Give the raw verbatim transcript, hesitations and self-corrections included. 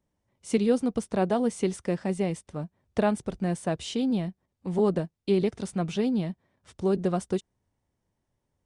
Серьезно пострадало сельское хозяйство, транспортное сообщение, вода и электроснабжение, вплоть до восточного.